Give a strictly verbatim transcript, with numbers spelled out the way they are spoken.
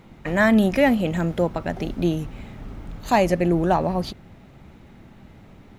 หน้านี้ก็ยังเห็นทำตัวปกติดีใครจะไปรู้หรอว่าเขาคิด